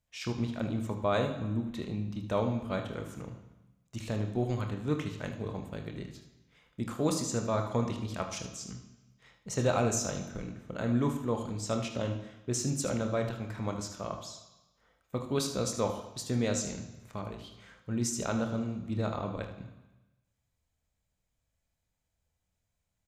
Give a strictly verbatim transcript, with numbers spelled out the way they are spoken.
schob mich an ihm vorbei und lugte in die daumenbreite Öffnung. Die kleine Bohrung hatte wirklich einen Hohlraum freigelegt. Wie groß dieser war, konnte ich nicht abschätzen. Es hätte alles sein können, von einem Luftloch im Sandstein bis hin zu einer weiteren Kammer des Grabs. »Vergrößere das Loch, bis wir mehr sehen«, befahl ich und ließ die anderen wieder arbeiten.